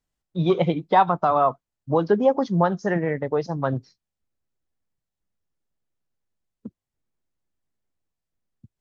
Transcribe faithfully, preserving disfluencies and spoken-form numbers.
ये क्या बताओ आप। बोल तो दिया कुछ मंथ से रिलेटेड है, कोई सा मंथ।